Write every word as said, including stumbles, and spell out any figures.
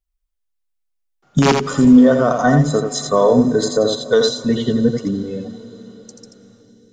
Ihr primärer Einsatzraum ist das östliche Mittelmeer.